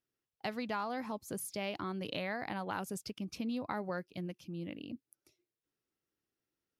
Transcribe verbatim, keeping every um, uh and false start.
Every dollar helps us stay on the air and allows us to continue our work in the community.